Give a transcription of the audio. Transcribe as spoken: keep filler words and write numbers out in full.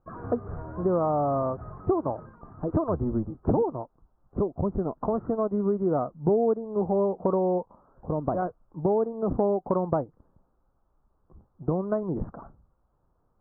はい。では、今日の、はい、今日の ディーブイディー、今日の、今日、今週の、今週の ディーブイディー は、ボーリング・フォー・コロコロンバイン。ボーリング・フォー・コロンバイン。どんな意味ですか？